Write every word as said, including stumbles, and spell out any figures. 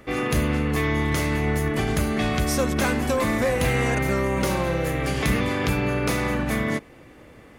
Soltanto per noi.